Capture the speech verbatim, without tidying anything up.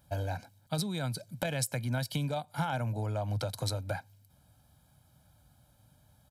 ellen. Az újonc Peresztegi Nagy Kinga három góllal mutatkozott be.